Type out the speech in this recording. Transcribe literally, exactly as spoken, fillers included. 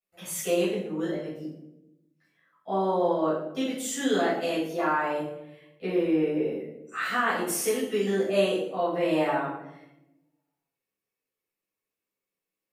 kan skabe noget af værdi. Og det betyder, at jeg, øh, har et selvbillede af at være